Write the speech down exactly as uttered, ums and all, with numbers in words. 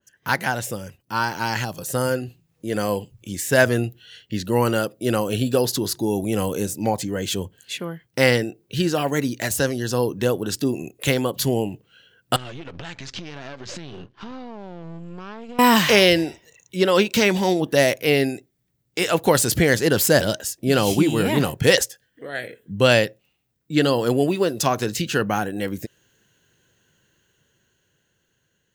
I got a son. I, I have a son. You know, he's seven. He's growing up, you know, and he goes to a school, you know, is multiracial. Sure. And he's already, at seven years old, dealt with a student, came up to him, uh, you're the blackest kid I ever seen. Oh, my God. And, you know, he came home with that. And, it, of course, as parents, it upset us. You know, we were, yeah. you know, pissed. Right. But, you know, and when we went and talked to the teacher about it and everything,